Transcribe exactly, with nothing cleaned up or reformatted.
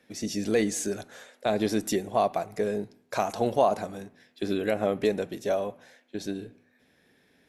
游戏其实类似了，当然就是简化版跟卡通化，他们就是让他们变得比较就是